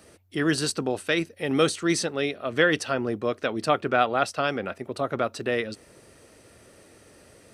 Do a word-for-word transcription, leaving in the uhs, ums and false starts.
Irresistible Faith, and most recently, a very timely book that we talked about last time, and I think we'll talk about today as